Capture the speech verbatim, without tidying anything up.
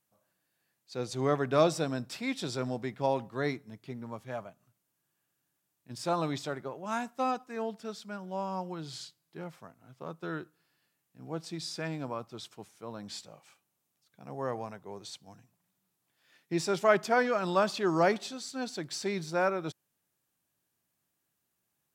It says, whoever does them and teaches them will be called great in the kingdom of heaven. And suddenly we start to go, well, I thought the Old Testament law was different. I thought there, and what's he saying about this fulfilling stuff? It's kind of where I want to go this morning. He says, for I tell you, unless your righteousness exceeds that of the